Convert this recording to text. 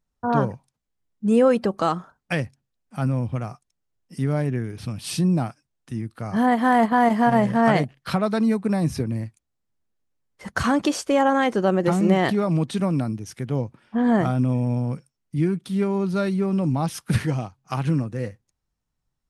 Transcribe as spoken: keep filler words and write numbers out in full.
あ、と、匂いとか。え、あの、ほら、いわゆるそのシンナーっていうか、はいはいはいはいえーあれ、はい。体に良くないんですよね。換気してやらないとダメですね。換気はもちろんなんですけど、はい。あの、有機溶剤用のマスクがあるので、